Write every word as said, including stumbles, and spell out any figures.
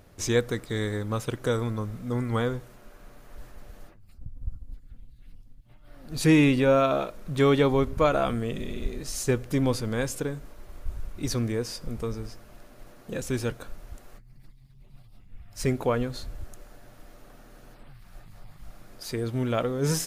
Siete, que más cerca de, uno, de un nueve. Sí, ya, yo ya voy para mi séptimo semestre. Hice un diez, entonces ya estoy cerca. Cinco años. Sí, es muy largo. Es,